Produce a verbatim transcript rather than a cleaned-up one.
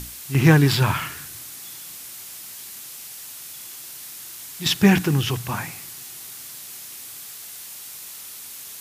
de realizar. Desperta-nos, ó Pai.